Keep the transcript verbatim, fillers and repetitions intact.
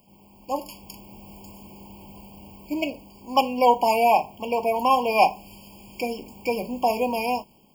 แล้วที่มันมันเร็วไปอ่ะมันเร็วไปมากๆเลยอ่ะแกแกอย่าเพิ่งไปได้ไหมอ่ะ